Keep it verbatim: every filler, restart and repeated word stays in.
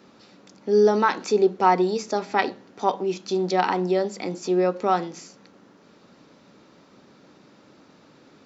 Lemak Cili Padi Stir Fried Pork with Ginger Onions and Cereal Prawns